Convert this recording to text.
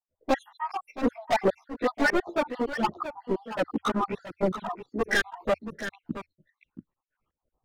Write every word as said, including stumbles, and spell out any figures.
como